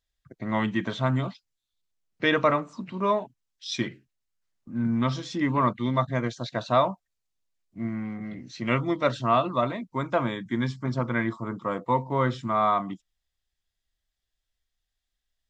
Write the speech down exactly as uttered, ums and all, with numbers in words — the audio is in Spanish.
Tengo veintitrés años, pero para un futuro, sí. No sé si, bueno, tú imagínate que estás casado. Mm, si no es muy personal, ¿vale? Cuéntame, ¿tienes pensado tener hijos dentro de poco? ¿Es una ambición?